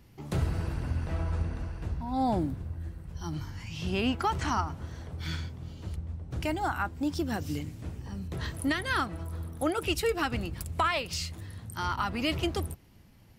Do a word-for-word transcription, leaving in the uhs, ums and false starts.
ও এই কথা, কেন আপনি কি ভাবলেন? না না, অন্য কিছুই ভাবিনি। পায়েস, আবিরের কিন্তু